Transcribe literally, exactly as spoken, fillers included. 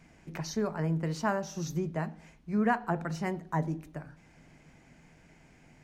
a la interessada susdita, lliura el present edicte.